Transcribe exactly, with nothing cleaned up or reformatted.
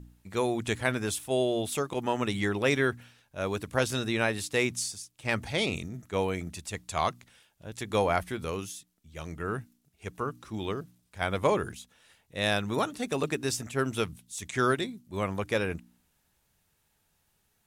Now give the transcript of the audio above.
go to kind of this full circle moment a year later uh, with the President of the United States campaign going to TikTok uh, to go after those younger, hipper, cooler kind of voters. And we want to take a look at this in terms of security. We want to look at it in